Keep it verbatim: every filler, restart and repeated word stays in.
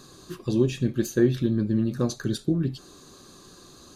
озвученный представителями Доминиканской Республики.